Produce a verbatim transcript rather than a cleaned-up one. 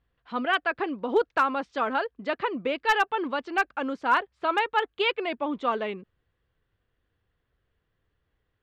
हमरा तखन बहुत तामस चढ़ल जखन बेकर अपन वचनक अनुसार समय पर केक नहि पहुँचौलनि।